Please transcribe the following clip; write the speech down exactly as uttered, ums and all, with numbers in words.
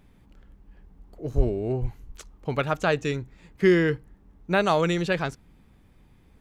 โอ้โหผมประทับใจจริงคือแน่นอนวันนี้ไม่ใช่ครั้ง